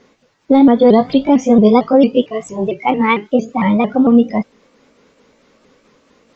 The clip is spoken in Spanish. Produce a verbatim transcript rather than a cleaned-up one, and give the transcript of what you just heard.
La mayor aplicación de la codificación de canal está en la comunicación.